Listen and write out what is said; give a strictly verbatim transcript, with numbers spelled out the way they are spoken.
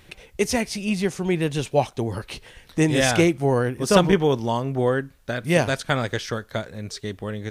it's actually easier for me to just walk to work than yeah. to skateboard. Well, some people with longboard, that, yeah. that's kind of like a shortcut in skateboarding.